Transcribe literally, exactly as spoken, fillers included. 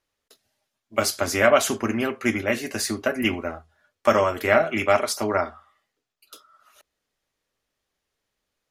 Vespasià va suprimir el privilegi de ciutat lliure, però Adrià l'hi va restaurar.